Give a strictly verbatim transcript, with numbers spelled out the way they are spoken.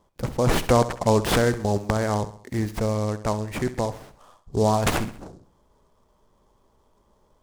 The first stop outside Mumbai is the township of Vashi.